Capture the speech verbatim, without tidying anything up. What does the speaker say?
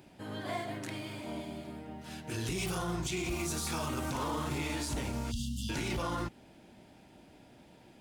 Believe on Jesus, call upon his name. Believe on